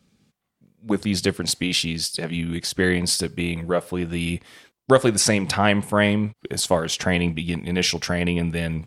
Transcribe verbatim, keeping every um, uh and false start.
with these different species, have you experienced it being roughly the roughly the same time frame as far as training, begin initial training, and then